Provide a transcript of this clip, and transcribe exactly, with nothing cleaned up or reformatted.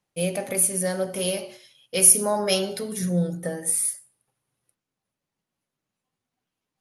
Tá precisando ter esse momento juntas.